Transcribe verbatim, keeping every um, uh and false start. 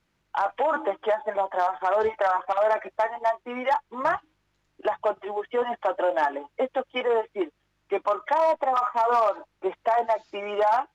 aportes que hacen los trabajadores y trabajadoras que están en la actividad, más las contribuciones patronales. Esto quiere decir que por cada trabajador que está en actividad,